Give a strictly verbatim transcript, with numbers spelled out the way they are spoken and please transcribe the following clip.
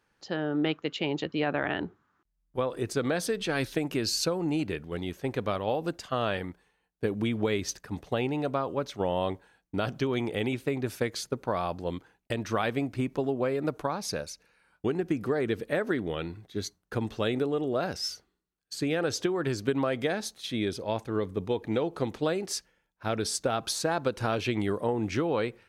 to make the change at the other end. Well, it's a message I think is so needed when you think about all the time that we waste complaining about what's wrong, not doing anything to fix the problem, and driving people away in the process. Wouldn't it be great if everyone just complained a little less? Sienna Stewart has been my guest. She is author of the book No Complaints, How to Stop Sabotaging Your Own Joy.